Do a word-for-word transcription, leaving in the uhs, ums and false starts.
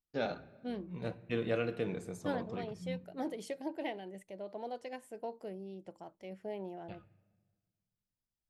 じゃあ、うん。やってる、やられてるんですね、そのそうなんです。まあ、取り組み。一週間、まだ一週間くらいなんですけど、友達がすごくいいとかっていうふうに言われあ、